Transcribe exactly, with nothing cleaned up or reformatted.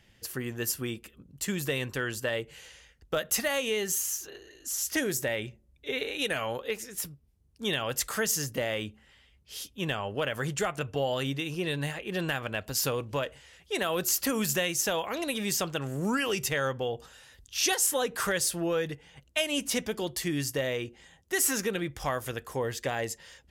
for you this week, Tuesday and Thursday. But today is it's Tuesday. It, you know, it's, it's you know it's Chris's day. He, you know, whatever. He dropped the ball. He he didn't ha- he didn't have an episode, but you know it's Tuesday, so I'm gonna give you something really terrible, just like Chris would any typical Tuesday. This is gonna be par for the course, guys.